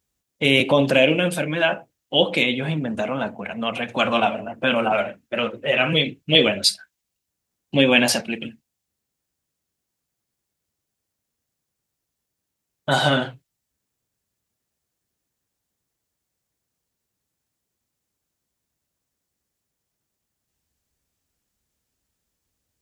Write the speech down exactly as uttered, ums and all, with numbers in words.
eh, contraer una enfermedad o que ellos inventaron la cura. No recuerdo la verdad, pero la verdad, pero era muy, muy buena, o sea, muy buena esa película. Ajá.